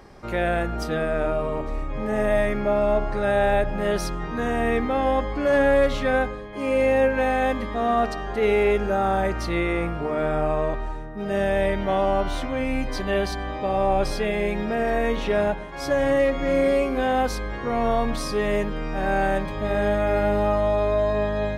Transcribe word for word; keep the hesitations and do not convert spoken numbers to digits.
Can tell, name of gladness, name of pleasure, ear and heart delighting well, name of sweetness, passing measure, saving us from sin and hell.